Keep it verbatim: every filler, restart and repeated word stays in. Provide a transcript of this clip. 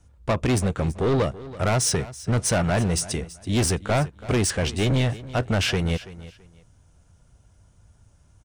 по признакам пола, расы, национальности, языка, происхождения, отношения.